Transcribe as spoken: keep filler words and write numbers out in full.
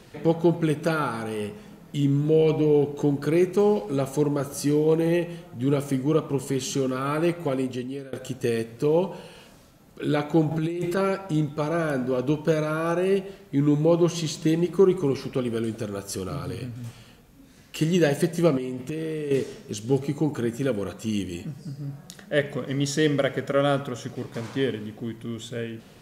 Può completare in modo concreto la formazione di una figura professionale quale ingegnere architetto, la completa imparando ad operare in un modo sistemico riconosciuto a livello internazionale, mm-hmm. che gli dà effettivamente sbocchi concreti lavorativi. Mm-hmm. Ecco, e mi sembra che tra l'altro Sicurcantieri, di cui tu sei